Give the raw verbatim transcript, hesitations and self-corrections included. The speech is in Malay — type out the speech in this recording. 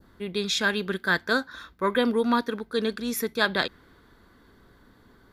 Nurdin Syari berkata, program rumah terbuka negeri setiap daerah